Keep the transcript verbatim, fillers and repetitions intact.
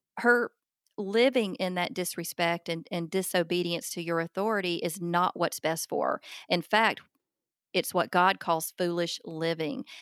her living in that disrespect and, and disobedience to your authority is not what's best for her. In fact, it's what God calls foolish living.